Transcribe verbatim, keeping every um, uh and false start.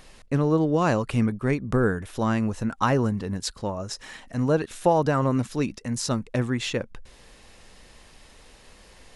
In a little while came a great bird flying with an island in its claws, and let it fall down on the fleet and sunk every ship.